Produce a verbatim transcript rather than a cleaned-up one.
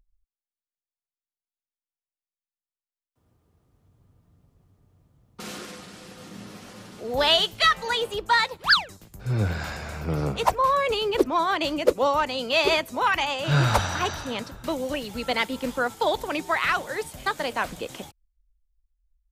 Wake up, lazy bud! It's morning, it's morning, it's morning, it's morning! I can't believe we've been at Beacon for a full twenty-four hours. Not that I thought we'd get kicked